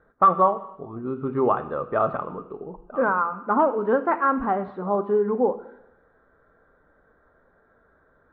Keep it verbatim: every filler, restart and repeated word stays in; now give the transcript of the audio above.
放松，我们就是出去玩的，不要想那么多。对啊，然后我觉得在安排的时候，就是如果